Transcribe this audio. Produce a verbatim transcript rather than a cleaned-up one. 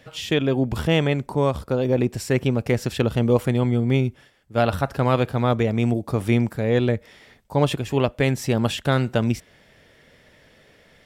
שלרובכם אין כוח כרגע להתעסק עם הכסף שלכם באופן יומיומי, ועל אחת כמה וכמה בימים מורכבים כאלה, כל מה שקשור לפנסיה, משכנתה,